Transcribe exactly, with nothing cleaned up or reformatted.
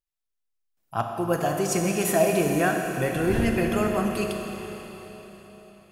आपको बताते चले कि साइड एरिया मेट्रो हिल में पेट्रोल पंप की